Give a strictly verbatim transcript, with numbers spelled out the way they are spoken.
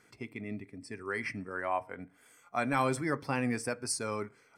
taken into consideration very often. Uh, now, as we were planning this episode,